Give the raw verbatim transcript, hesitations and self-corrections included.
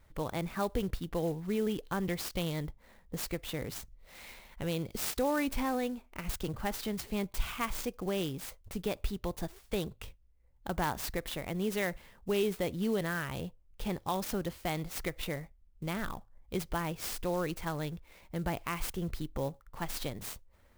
and helping people really understand the scriptures. I mean, storytelling, asking questions, fantastic ways to get people to think about scripture. And these are ways that you and I can also defend scripture now, is by storytelling and by asking people questions.